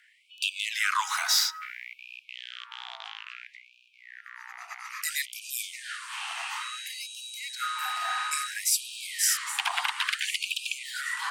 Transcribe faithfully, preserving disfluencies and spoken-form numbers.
Inelia Rojas.